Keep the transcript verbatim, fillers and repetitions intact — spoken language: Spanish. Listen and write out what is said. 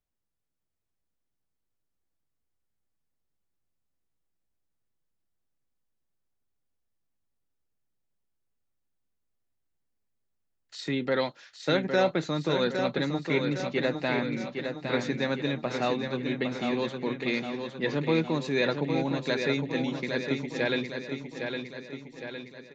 Sí, pero ¿sabes Sí, qué estaba pero pensando en todo ¿sabes qué esto? No estaba tenemos pensando en que ir todo ni esto? No siquiera tenemos que ir ni tan siquiera tan recientemente en el pasado, del recientemente en el pasado del dos mil veintidós, dos mil porque veintidós ya se puede porque ya considerar se como puede una clase de considerar como una inteligencia clase de artificial inteligencia el artificial.